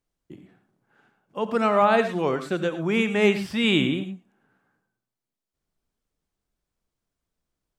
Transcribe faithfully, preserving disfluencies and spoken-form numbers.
Open our eyes, Lord, so that we may see